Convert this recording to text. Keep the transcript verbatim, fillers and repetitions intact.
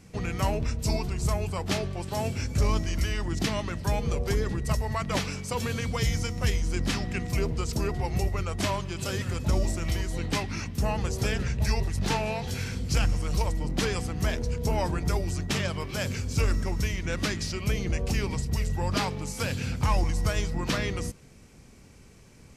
On two or three songs I won't postpone, cause the lyrics coming from the very top of my dome. So many ways it pays. If you can flip the script or moving the tongue, you take a dose and listen close. Promise that you'll be strong. Jackals and hustlers, bells and max, foreign doors and Cadillac. Serve codeine that makes you lean and kill the sweets brought out the set. All these things remain the same.